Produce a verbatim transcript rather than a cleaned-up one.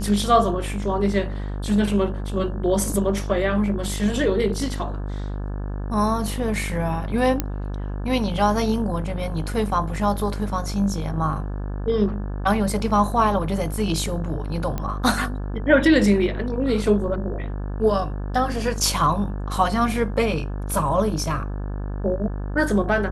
就知道怎么去装那些，就是那什么什么螺丝怎么锤啊，或什么，其实是有点技巧的。哦，确实，因为因为你知道，在英国这边，你退房不是要做退房清洁嘛，嗯，然后有些地方坏了，我就得自己修补，你懂吗？你还有这个经历啊？你你修补的什么呀？我当时是墙好像是被凿了一下，哦，那怎么办呢？